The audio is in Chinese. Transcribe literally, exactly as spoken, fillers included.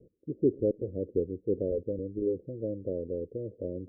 第四条，中华铁路隧道将连接香港岛的东环